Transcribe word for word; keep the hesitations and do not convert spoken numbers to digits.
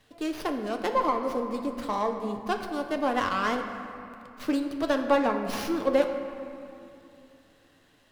Jeg kjenner at jeg må ha noe sånn digital detox, men at jeg bare er flink på den balansen og det